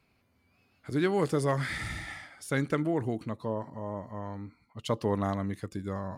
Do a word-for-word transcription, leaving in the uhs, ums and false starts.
Hát ugye volt ez a, szerintem Warhawknak a, a, a, a csatornán, amiket így a,